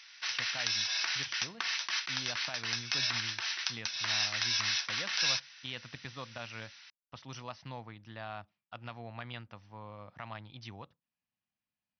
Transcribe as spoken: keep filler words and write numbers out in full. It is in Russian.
Вся казнь свершилась и оставила неизгладимый след на жизни Достоевского. И этот эпизод даже послужил основой для одного момента в романе «Идиот».